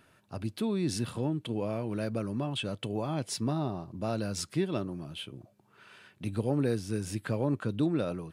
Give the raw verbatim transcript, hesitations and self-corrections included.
הביטוי זיכרון תרועה אולי בא לומר שהתרועה עצמה באה להזכיר לנו משהו, לגרום לאיזה זיכרון קדום לעלות.